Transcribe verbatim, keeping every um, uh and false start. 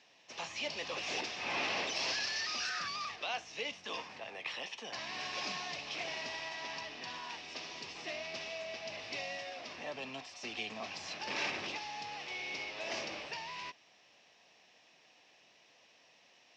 Was passiert mit uns? Was willst du? Deine Kräfte? Er benutzt sie gegen uns.